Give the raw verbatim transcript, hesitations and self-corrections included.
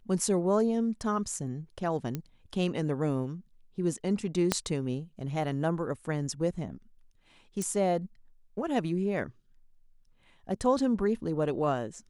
When Sir William Thompson Kelvin came in the room, he was introduced to me and had a number of friends with him. He said, "What have you here?" I told him briefly what it was.